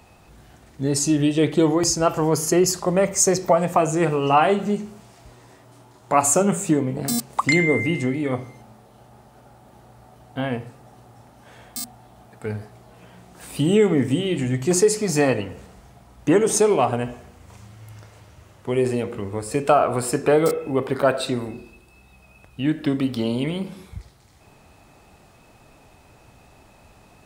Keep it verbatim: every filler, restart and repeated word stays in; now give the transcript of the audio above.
Nesse vídeo aqui eu vou ensinar para vocês como é que vocês podem fazer live passando filme, né? Filme ou vídeo aí, ó. É. Filme, vídeo, do que vocês quiserem. Pelo celular, né? Por exemplo, você, tá, você pega o aplicativo YouTube Gaming.